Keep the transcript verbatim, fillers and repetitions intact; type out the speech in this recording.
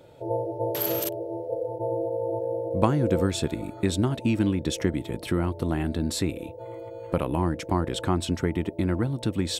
Biodiversity is not evenly distributed throughout the land and sea, but a large part is concentrated in a relatively